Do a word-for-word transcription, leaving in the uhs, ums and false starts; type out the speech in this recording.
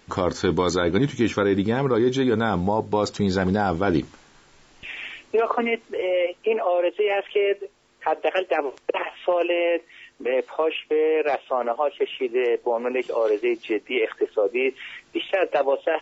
کارت بازرگانی تو کشورهای دیگه هم رایجه یا نه ما باز تو این زمینه اولیم؟ نگاه کنید این آرزویی است که حداقل دوازده سال پاش به رسانه ها کشیده به عنوان یک آرزوی جدی اقتصادی. بیشتر از دوازده